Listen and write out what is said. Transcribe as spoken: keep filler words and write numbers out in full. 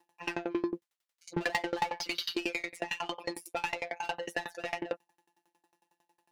um, what I like to share to help inspire others. That's what I love